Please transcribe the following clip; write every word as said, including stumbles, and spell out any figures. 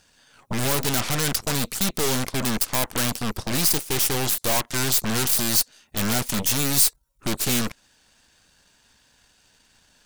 More than one hundred twenty people, including top-ranking police officials, doctors, nurses, and refugees who came